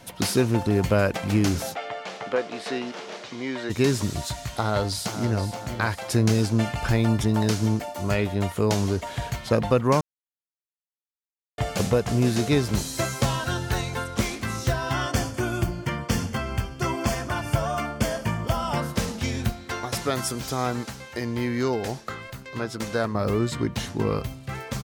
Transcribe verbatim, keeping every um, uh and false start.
specifically about youth. But you see, music isn't as, you know, acting isn't, painting isn't, making films. So, but rock, but music isn't. I spent some time in New York, made some demos which were